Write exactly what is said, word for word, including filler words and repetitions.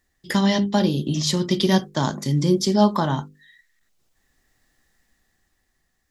イカはやっぱり印象的だった。全然違うから。